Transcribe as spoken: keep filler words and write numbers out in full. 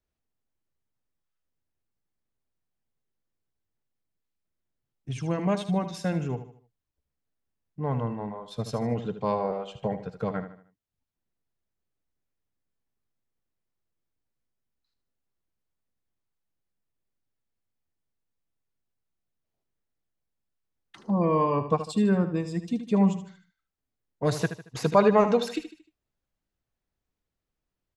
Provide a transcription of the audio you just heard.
Et jouer un match moins de cinq jours. Non, non, non, non. Sincèrement, je l'ai pas, je l'ai pas en tête carrément. Euh, partie euh, des équipes qui ont. Ouais, c'est c'est pas Lewandowski?